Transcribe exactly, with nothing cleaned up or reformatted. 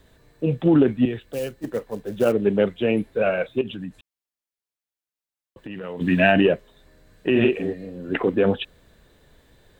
un pool di esperti per fronteggiare l'emergenza sia giudiziaria ordinaria e eh, ricordiamoci